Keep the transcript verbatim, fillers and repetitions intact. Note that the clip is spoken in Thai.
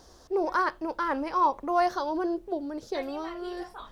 หนูอ่านหนูอ่านไม่ออกด้วยค่ะว่ามันปุ่มมันเขียนว่า